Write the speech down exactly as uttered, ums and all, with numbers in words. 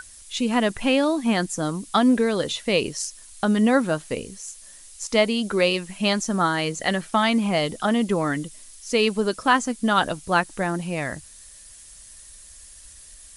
She had a pale, handsome, ungirlish face, a Minerva face, steady, grave, handsome eyes, and a fine head unadorned, save with a classic knot of black-brown hair.